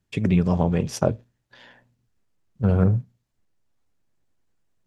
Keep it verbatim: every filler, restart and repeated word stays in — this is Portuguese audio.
tigrinho normalmente, sabe? Aham.